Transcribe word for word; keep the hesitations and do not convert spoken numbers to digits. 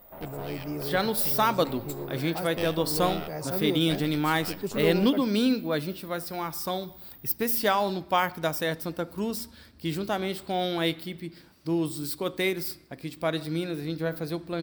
Já no sábado, a gente vai ter adoção na feirinha de animais. É, no domingo, a gente vai ter uma ação especial no Parque da Serra de Santa Cruz, que juntamente com a equipe dos escoteiros aqui de Pará de Minas, a gente vai fazer o plantio